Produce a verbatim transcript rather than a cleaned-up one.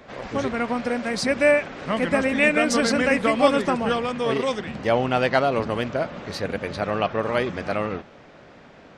Bueno, pero con treinta y siete, no, que, que te alineen en sesenta y cinco Modric, no está mal. Estoy hablando de Rodri. Ya una década, los noventa, que se repensaron la prórroga y inventaron